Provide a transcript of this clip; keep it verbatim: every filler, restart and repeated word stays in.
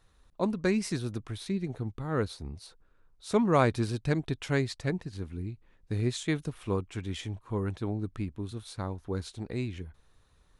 On the basis of the preceding comparisons, some writers attempt to trace tentatively the history of the flood tradition current among the peoples of southwestern Asia.